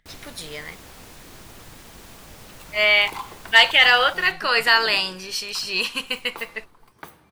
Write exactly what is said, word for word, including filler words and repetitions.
Que podia, né? É, vai que era outra coisa além de xixi.